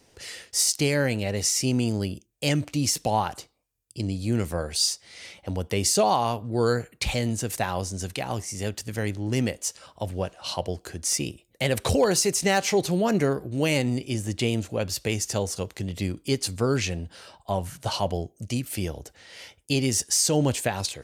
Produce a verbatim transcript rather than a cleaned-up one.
staring at a seemingly empty spot in the universe. And what they saw were tens of thousands of galaxies out to the very limits of what Hubble could see. And of course, it's natural to wonder, when is the James Webb Space Telescope going to do its version of the Hubble Deep Field? It is so much faster